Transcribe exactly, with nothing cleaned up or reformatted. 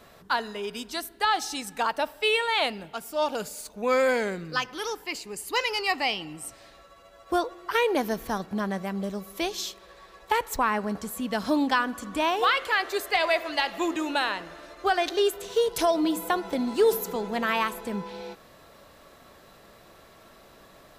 A lady just does. She's got a feeling. A sort of squirm. Like little fish was swimming in your veins. Well, I never felt none of them little fish. That's why I went to see the Hungan today. Why can't you stay away from that voodoo man? Well, at least he told me something useful when I asked him,